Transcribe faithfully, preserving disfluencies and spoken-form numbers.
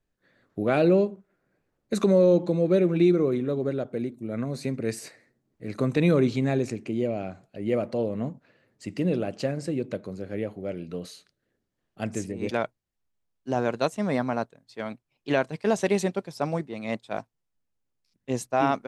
Jugalo. Es como, como ver un libro y luego ver la película, ¿no? Siempre es, el contenido original es el que lleva, lleva todo, ¿no? Si tienes la chance, yo te aconsejaría jugar el dos antes de Sí, ver. la, la verdad sí me llama la atención. Y la verdad es que la serie siento que está muy bien hecha. Está,